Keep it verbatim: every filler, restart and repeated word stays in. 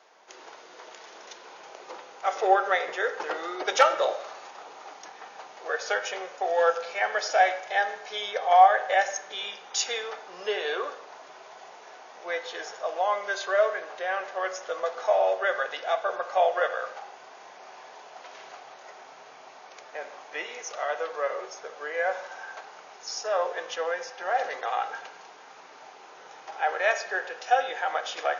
a Ford Ranger through the jungle. We're searching for camera site M P R S E two New, which is along this road and down towards the McCall River, the upper McCall River. And these are the roads that Rhea so enjoys driving on. I would ask her to tell you how much she likes